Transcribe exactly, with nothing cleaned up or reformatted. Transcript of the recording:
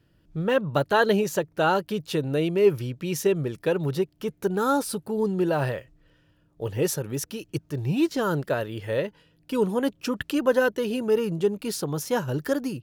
मैं बता नहीं सकता कि चेन्नई में वी पी से मिलकर मुझे कितना सुकून मिला है। उन्हें सर्विस की इतनी जानकारी है कि उन्होंने चुटकी बजाते ही मेरे इंजन की समस्या हल कर दी।